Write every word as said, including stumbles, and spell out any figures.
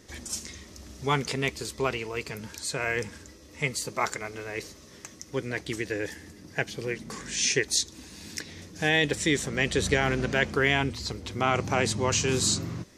One connector's bloody leaking, so hence the bucket underneath. Wouldn't that give you the absolute shits? And a few fermenters going in the background, some tomato paste washers,